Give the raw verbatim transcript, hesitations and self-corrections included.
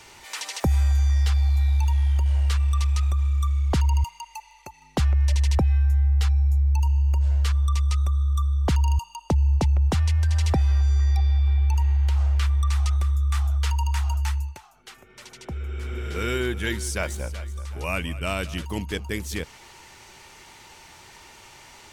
D J César, qualidade e competência